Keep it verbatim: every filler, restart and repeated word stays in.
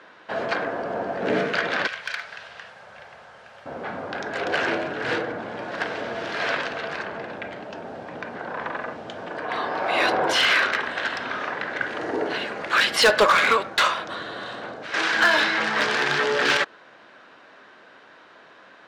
Poliziotto corrotto.